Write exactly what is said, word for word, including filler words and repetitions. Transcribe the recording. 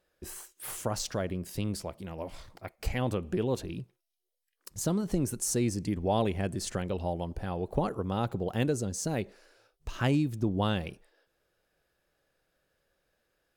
frustrating things like, you know, accountability. Some of the things that Caesar did while he had this stranglehold on power were quite remarkable and, as I say, paved the way